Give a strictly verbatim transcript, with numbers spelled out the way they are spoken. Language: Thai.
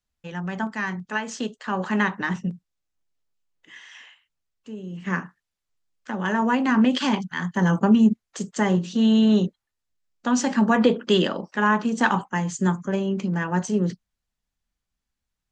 เราไม่ต้องการใกล้ชิดเขาขนาดนั้นดีค่ะแต่ว่าเราว่ายน้ำไม่แข็งนะแต่เราก็มีจิตใจที่ต้องใช้คำว่าเด็ดเดี่ยวกล้าที่จะออกไป snorkeling ถึงแม้ว่าจะอยู่